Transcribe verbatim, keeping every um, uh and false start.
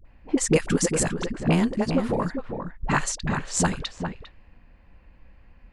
His gift was accepted, and, as before, passed out of sight.